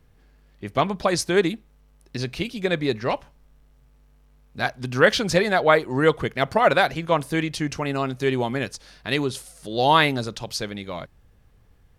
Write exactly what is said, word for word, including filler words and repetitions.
If Bumper plays thirty, is Akiki going to be a drop? That the direction's heading that way real quick. Now, prior to that, he'd gone thirty-two, twenty-nine, and thirty-one minutes, and he was flying as a top seventy guy.